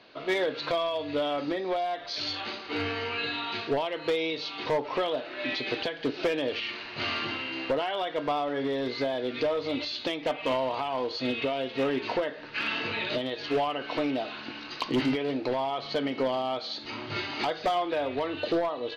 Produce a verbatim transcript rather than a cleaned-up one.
Beer, it's called uh, Minwax Water-Based Procrylic. It's a protective finish. What I like about it is that it doesn't stink up the whole house, and it dries very quick, and it's water cleanup. You can get it in gloss, semi-gloss. I found that one quart was